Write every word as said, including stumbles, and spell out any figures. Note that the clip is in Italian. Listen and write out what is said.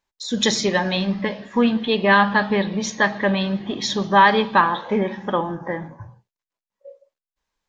Successivamente fu impiegata per distaccamenti su varie parti del fronte.